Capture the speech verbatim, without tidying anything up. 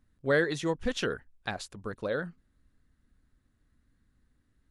"Where is your pitcher?" asked the bricklayer.